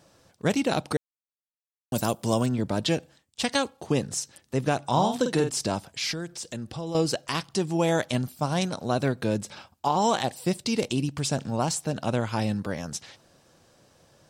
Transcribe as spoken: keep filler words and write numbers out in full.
Ready to upgrade without blowing your budget? Check out Quince. They've got all the good stuff, shirts and polos, activewear, and fine leather goods, all at fifty to eighty percent less than other high-end brands.